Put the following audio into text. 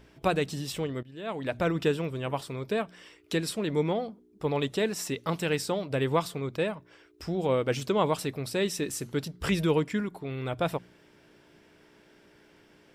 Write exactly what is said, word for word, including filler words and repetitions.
pas d'acquisition immobilière, où il n'a pas l'occasion de venir voir son notaire, quels sont les moments pendant lesquels c'est intéressant d'aller voir son notaire pour euh, bah justement avoir ses conseils, cette petite prise de recul qu'on n'a pas forcément.